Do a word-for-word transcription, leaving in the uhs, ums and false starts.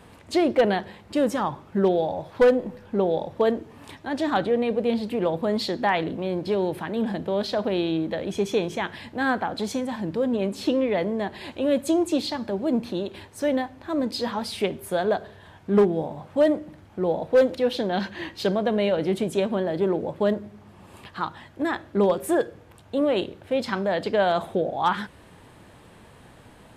这个呢就叫裸婚，裸婚。那正好就是那部电视剧《裸婚时代》里面就反映了很多社会的一些现象，那导致现在很多年轻人呢，因为经济上的问题，所以呢，他们只好选择了裸婚。裸婚就是呢，什么都没有就去结婚了，就裸婚。好，那裸字因为非常的这个火啊。